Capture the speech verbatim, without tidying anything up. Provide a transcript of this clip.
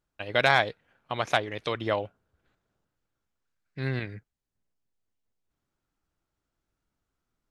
ไหนก็ได้เอามาใส่อยู่ในตัวเดียวอืม